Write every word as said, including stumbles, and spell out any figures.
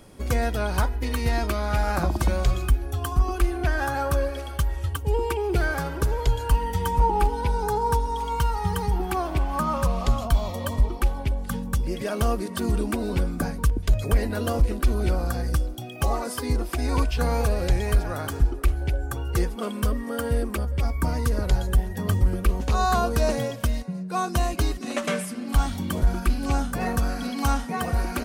Together, happily ever after. If I love you to the moon and back, and when I look into your eyes, all I see the future is right. If my mama and my papa, you're not in the window. Oh, baby, come and give me this.